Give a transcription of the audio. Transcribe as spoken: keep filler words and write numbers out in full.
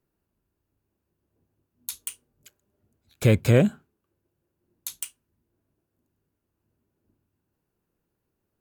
Kẹ̀kẹ́